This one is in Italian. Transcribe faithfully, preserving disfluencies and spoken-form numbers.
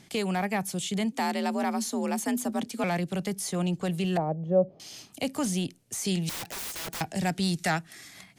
che una ragazza occidentale lavorava sola, senza particolari protezioni in quel villaggio, e così Silvia è stata rapita.